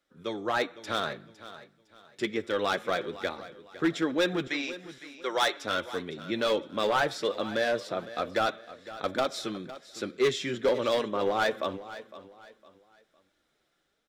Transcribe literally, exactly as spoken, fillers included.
the right time to get their life right with God. Preacher, when would be the right time for me? You know, my life's a mess. I've, I've got I've got some some issues going on in my life. I'm